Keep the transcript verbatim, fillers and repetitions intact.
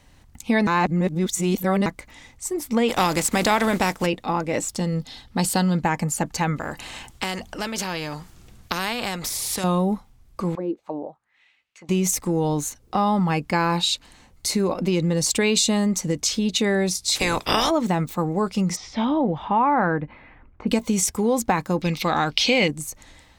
Here in the since late August. My daughter went back late August, and my son went back in September. And let me tell you, I am so grateful to these schools. Oh my gosh, to the administration, to the teachers, to all of them for working so hard to get these schools back open for our kids.